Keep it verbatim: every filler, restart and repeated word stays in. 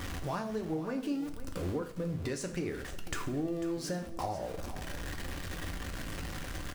While they were winking, the workmen disappeared, tools and all.